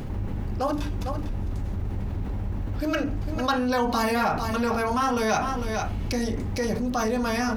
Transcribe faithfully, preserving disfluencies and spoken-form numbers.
แล้วแล้วเฮ้ยมันมันเร็วไปอ่ะมันเร็วไปมากๆเลยอ่ะแกแกอย่าเพิ่งไปได้ไหมอ่ะ